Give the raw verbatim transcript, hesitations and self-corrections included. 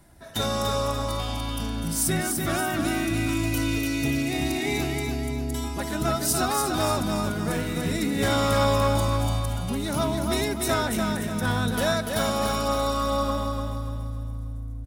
Symphony, like a love song on the radio. When you hold me tight and I let go.